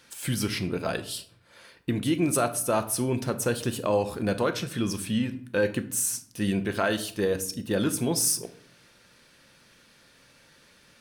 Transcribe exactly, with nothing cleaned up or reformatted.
physischen Bereich. Im Gegensatz dazu und tatsächlich auch in der deutschen Philosophie äh, gibt es den Bereich des Idealismus.